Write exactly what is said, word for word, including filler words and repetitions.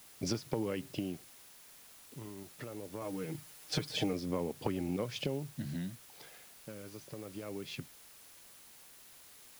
zespoły I T planowały coś, co się nazywało pojemnością, mhm. zastanawiały się,